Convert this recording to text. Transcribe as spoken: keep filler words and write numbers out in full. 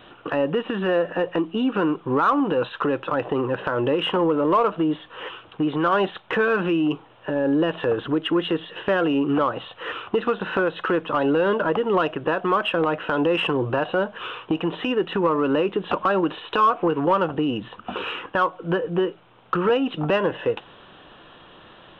Uh, this is a, a, an even rounder script, I think, than Foundational, with a lot of these these nice curvy uh, letters, which which is fairly nice. This was the first script I learned. I didn't like it that much. I like Foundational better. You can see the two are related, so I would start with one of these. Now, the the great benefit